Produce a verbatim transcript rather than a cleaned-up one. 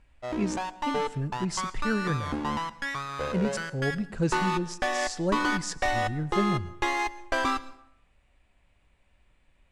is infinitely superior now, and it's all because he was slightly superior then.